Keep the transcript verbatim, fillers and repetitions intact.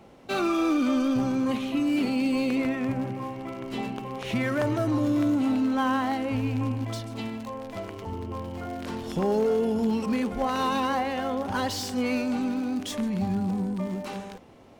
Here, here in the moonlight, hold me while I sing to you.